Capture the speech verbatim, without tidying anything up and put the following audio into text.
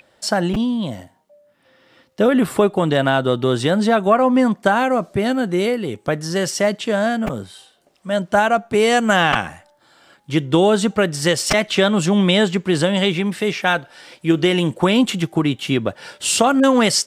essa linha. Então ele foi condenado a doze anos e agora aumentaram a pena dele para dezessete anos. Aumentaram a pena de doze para dezessete anos e um mês de prisão em regime fechado. E o delinquente de Curitiba só não está